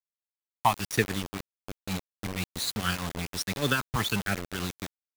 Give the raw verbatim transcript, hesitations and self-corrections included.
positivity will make you smile, and you just think, oh, that person had a really good